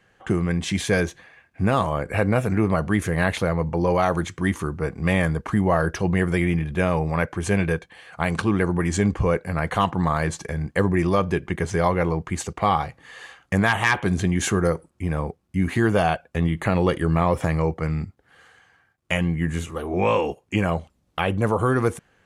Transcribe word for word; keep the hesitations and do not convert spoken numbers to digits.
to him, and she says, no, it had nothing to do with my briefing. Actually, I'm a below average briefer, but man, the pre-wire told me everything I needed to know. And when I presented it, I included everybody's input and I compromised, and everybody loved it because they all got a little piece of the pie. And that happens, and you sort of, you know, you hear that and you kind of let your mouth hang open and you're just like, whoa, you know, I'd never heard of it.